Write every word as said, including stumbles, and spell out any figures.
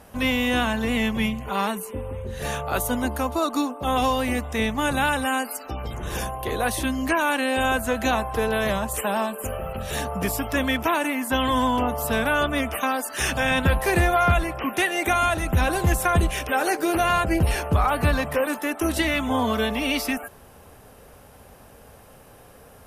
आले मी आज असं नका बघू अहो येते मला लाज केला शृंगार आज घातला असाच दिसते मी भारी जणू अप्सरा मी खास नखरे वाली कुठे निघाली घालून साडी लाल गुलाबी पागल करते तुझे मोरनिशी